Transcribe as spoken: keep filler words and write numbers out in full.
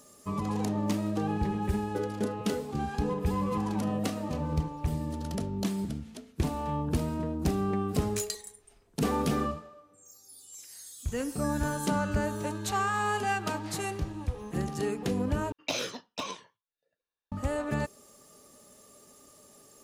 ድንቁን አሳለፈች ዓለማችን እጅጉን